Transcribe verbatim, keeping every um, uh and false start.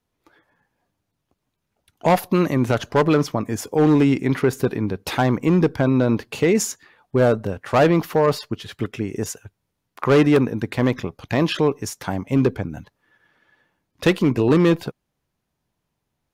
Often in such problems, one is only interested in the time-independent case where the driving force, which typically is a gradient in the chemical potential, is time-independent. Taking the limit